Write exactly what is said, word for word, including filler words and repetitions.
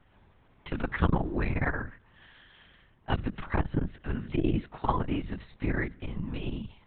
to become aware of the presence of these qualities of spirit in me.